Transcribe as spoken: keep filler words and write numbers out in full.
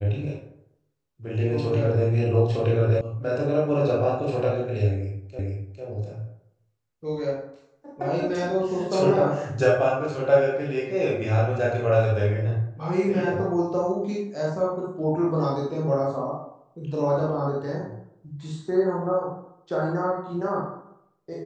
ठीक है। बिल्डिंगें छोटी कर देंगे, लोग छोटे कर देंगे, मैं तो कह रहा हूँ पूरा जापान को छोटा करके ले आएंगे, क्या क्या बोलता है? हो गया। भाई मैं तो सोचता हूँ ना। छोटा, जापान को छोटा करके लेके बिहार में जाके बड़ा कर देंगे। भाई सही मैं है। तो बोलता हूँ कि ऐसा कुछ पोर्टल बना देते हैं बड़ा सा, एक दरवाजा बना देते हैं जिससे हम ना चाइना की ना